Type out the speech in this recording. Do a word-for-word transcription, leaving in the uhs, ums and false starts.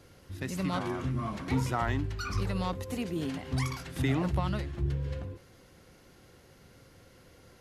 Idemo opet. Dizajn. Idemo opet tribine. Film. Da ponovim.